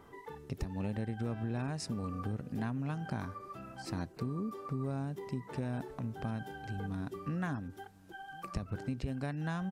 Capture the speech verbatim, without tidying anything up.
Kita mulai dari dua belas, mundur enam langkah. satu, dua, tiga, empat, lima, enam. Kita berhenti di angka enam,